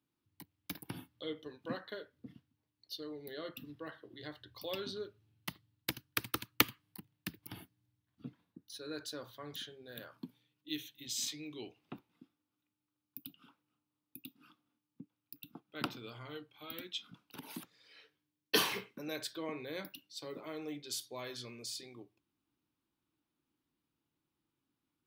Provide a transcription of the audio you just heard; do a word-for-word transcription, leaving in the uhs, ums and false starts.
open bracket. So when we open bracket, we have to close it. So that's our function now. If is single. Back to the home page. And that's gone now. So it only displays on the single.